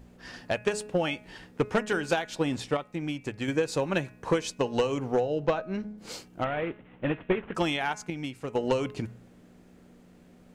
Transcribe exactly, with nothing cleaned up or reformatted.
At this point, the printer is actually instructing me to do this, so I'm going to push the load roll button, all right? And it's basically asking me for the load configuration.